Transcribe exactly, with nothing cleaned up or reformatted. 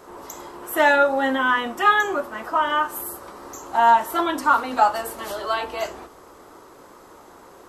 So when I'm done with my class, uh, someone taught me about this and I really like it.